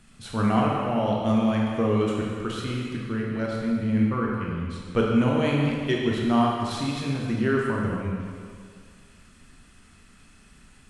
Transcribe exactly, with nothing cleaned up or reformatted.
were not at all unlike those which preceded the great West Indian hurricanes, but knowing it was not the season of the year for them,